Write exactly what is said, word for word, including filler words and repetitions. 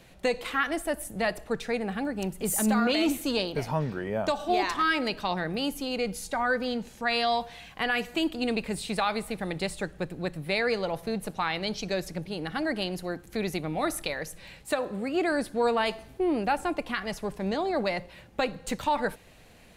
The Katniss that's that's portrayed in the Hunger Games is starving. emaciated. Is hungry, yeah. The whole yeah. time they call her emaciated, starving, frail, and I think, you know, because she's obviously from a district with with very little food supply, and then she goes to compete in the Hunger Games where food is even more scarce. So readers were like, hmm, that's not the Katniss we're familiar with, but to call her